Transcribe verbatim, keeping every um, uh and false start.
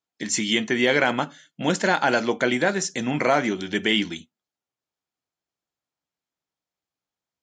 El siguiente diagrama muestra a las localidades en un radio de de Bailey.